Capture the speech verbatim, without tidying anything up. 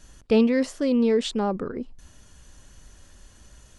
Dangerously near snobbery.